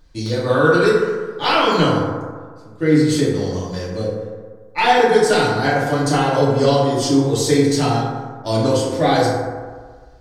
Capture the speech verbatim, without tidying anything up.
You ever heard of it? I don't know. Some crazy shit going on, man. But I had a good time. I had a fun time. I hope y'all did too. It was a safe time. Uh, no surprise.